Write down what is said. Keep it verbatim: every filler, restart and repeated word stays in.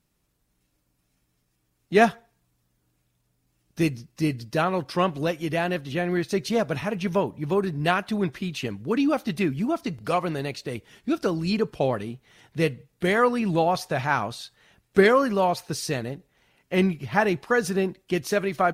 Yeah. Did did Donald Trump let you down after January sixth? Yeah, but how did you vote? You voted not to impeach him. What do you have to do? You have to govern the next day. You have to lead a party that barely lost the House, barely lost the Senate, and had a president get seventy-five